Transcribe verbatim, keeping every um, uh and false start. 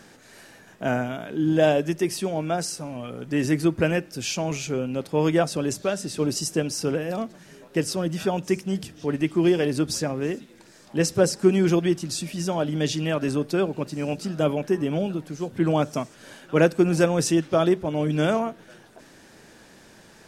Euh, la détection en masse euh, des exoplanètes change notre regard sur l'espace et sur le système solaire. Quelles sont les différentes techniques pour les découvrir et les observer? L'espace connu aujourd'hui est-il suffisant à l'imaginaire des auteurs ou continueront-ils d'inventer des mondes toujours plus lointains? Voilà de quoi nous allons essayer de parler pendant une heure.